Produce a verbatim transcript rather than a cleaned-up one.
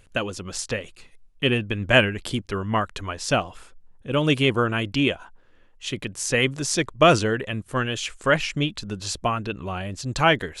That was a mistake. It had been better to keep the remark to myself. It only gave her an idea. She could save the sick buzzard and furnish fresh meat to the despondent lions and tigers.